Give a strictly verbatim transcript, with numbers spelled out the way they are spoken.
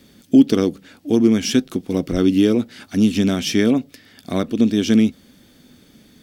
útorok urobíme všetko podľa pravidiel a nič nenašiel, ale potom tie ženy